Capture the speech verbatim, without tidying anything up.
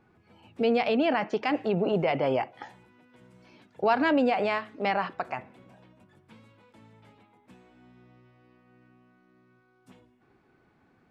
Minyak ini racikan Ibu Ida Dayak. Warna minyaknya merah pekat.